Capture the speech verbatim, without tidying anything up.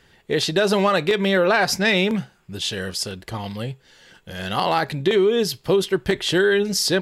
If she doesn't want to give me her last name, the sheriff said calmly, and all I can do is post her picture in simple